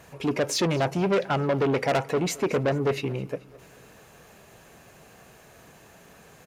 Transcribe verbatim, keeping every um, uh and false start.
Le applicazioni native hanno delle caratteristiche ben definite.